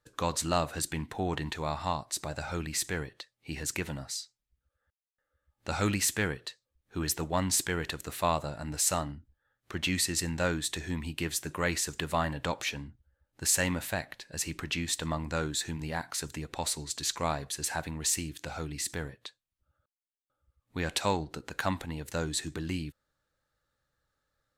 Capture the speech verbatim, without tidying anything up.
that God's love has been poured into our hearts by the Holy Spirit he has given us. The Holy Spirit, who is the one Spirit of the Father and the Son, produces in those to whom he gives the grace of divine adoption the same effect as he produced among those whom the Acts of the Apostles describes as having received the Holy Spirit. We are told that the company of those who believe